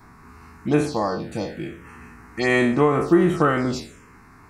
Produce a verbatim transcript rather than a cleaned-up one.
misfire detected. And during the freeze frame, we